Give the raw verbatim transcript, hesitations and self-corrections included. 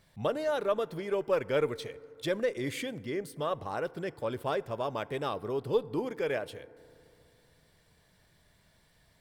મને આ રમતવીરો પર ગર્વ છે, જેમણે એશિયન ગેમ્સમાં ભારતને ક્વોલિફાય થવા માટેના અવરોધો દૂર કર્યા છે.